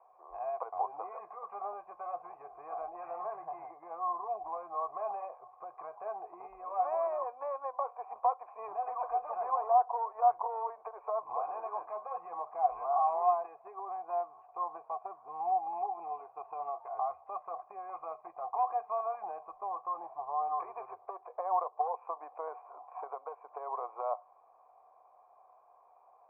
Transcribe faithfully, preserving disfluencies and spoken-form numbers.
Niin, kyllä se on nyt tässä viidessä. Jätän välkki rungloinud mene kreten i... Ne, ne, ne, baš ti simpatični. Ne, nego kad dođemo. Bila jako, jako interesantno. Ma ne, nego kad dođemo, kažem. A ovaj, sigurni da što bismo sve muvnuli što se ono kaže. A što sam htio još da vas pitam? Kolika je članarina? Eto, to, to nismo pomenuli. trideset pet eura po osobi, to je sedamdeset eura za...